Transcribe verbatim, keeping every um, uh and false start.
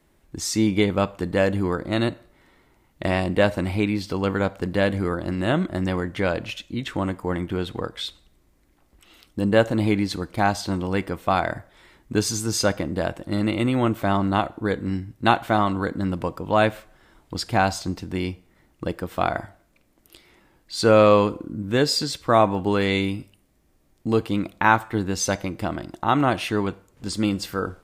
The sea gave up the dead who were in it, and death and Hades delivered up the dead who were in them, and they were judged, each one according to his works. Then death and Hades were cast into the lake of fire. This is the second death, and anyone found not written, not found written in the book of life was cast into the lake of fire. So this is probably looking after the second coming. I'm not sure what this means for